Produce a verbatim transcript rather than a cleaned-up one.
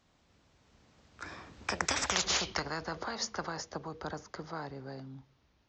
когда включить тогда давай вставай с тобой поразговариваем